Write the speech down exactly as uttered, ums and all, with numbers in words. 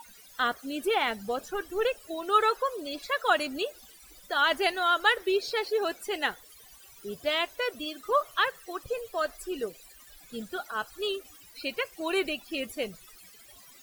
আপনি যে এক বছর ধরে কোনো রকম নেশা করেননি তা যেন আমার বিশ্বাসই হচ্ছে না। এটা একটা দীর্ঘ আর কঠিন পথ ছিল, কিন্তু আপনি সেটা করে দেখিয়েছেন।